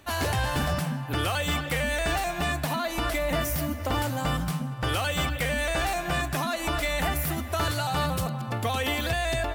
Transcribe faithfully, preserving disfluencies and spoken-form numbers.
लइके में धई के सुतला लइके में धई के सुतला कइले